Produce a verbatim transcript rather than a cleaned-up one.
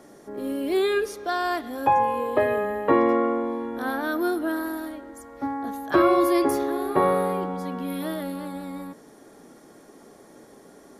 In spite of the ache, I will rise a thousand times again.